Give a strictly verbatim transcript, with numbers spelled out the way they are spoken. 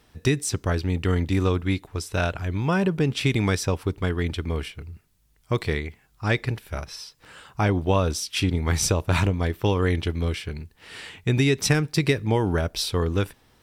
What did surprise me during deload week was that I might have been cheating myself with my range of motion. Okay, I confess, I was cheating myself out of my full range of motion. In the attempt to get more reps or lift